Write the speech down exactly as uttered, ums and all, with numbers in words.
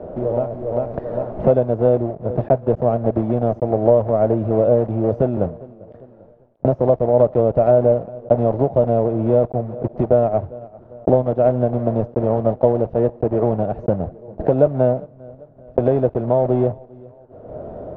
فلا نزال نتحدث عن نبينا صلى الله عليه وآله وسلم. نسأل الله تبارك وتعالى أن يرزقنا وإياكم اتباعه. اللهم اجعلنا ممن يستمعون القول فيتبعون أحسنه. تكلمنا في الليلة الماضية